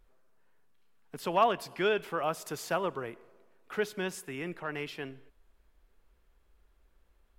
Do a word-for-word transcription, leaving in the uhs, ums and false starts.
And so while it's good for us to celebrate Christmas, the incarnation,